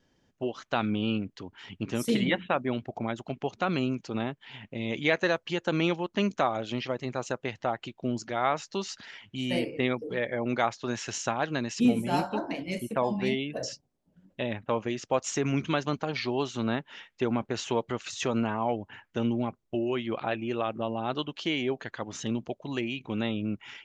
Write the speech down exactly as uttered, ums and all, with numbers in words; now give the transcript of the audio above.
comportamento. Então, eu queria Sim. saber um pouco mais do comportamento, né? É, e a terapia também eu vou tentar. A gente vai tentar se apertar aqui com os gastos, e tem, Certo. é, é um gasto necessário, né, nesse momento, Exatamente. e Nesse momento, talvez. é. É, talvez pode ser muito mais vantajoso, né, ter uma pessoa profissional dando um apoio ali lado a lado do que eu, que acabo sendo um pouco leigo, né, em,